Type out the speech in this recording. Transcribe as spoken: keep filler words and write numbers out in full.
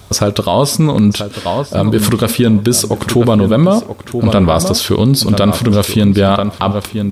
ist halt draußen und halt draußen ähm, wir fotografieren und, bis, ähm, Oktober, fotografieren November, bis Oktober, und dann war es das für uns und, und dann, dann fotografieren wir ab